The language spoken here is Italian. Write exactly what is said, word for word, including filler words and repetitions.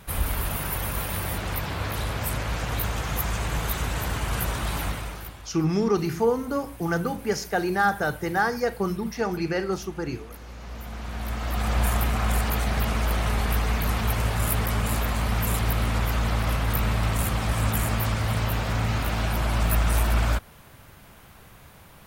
Sul muro di fondo una doppia scalinata a tenaglia conduce a un livello superiore.